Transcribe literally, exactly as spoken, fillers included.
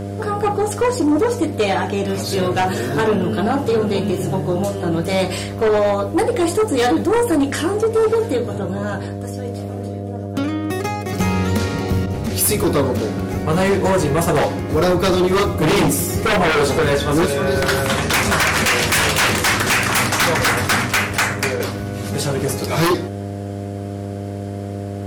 感覚を少し戻してってあげる必要があるのかなって読んでいてすごく思ったので、こう何か一つやる動作に感じているっていうことが私は一番重要なのかな。きついことはこと学び法人マサの笑う角にはグリーンズ、今日もよろしくお願いします。よろしくお願いします。スペシャルゲストが、はい